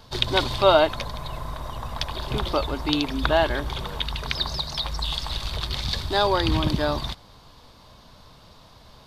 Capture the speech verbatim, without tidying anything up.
Another foot. Two foot would be even better. Now where you want to go?